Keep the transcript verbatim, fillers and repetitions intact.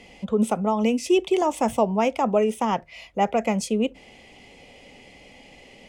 ทุนสำรองเลี้ยงชีพที่เราสะสมไว้กับบริษัทและประกันชีวิต